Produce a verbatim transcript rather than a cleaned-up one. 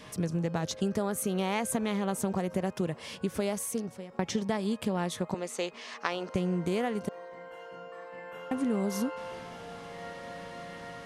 esse mesmo debate. Então, assim, é essa a minha relação com a literatura. E foi assim, foi a partir daí que eu acho que eu comecei a entender a literatura. Maravilhoso.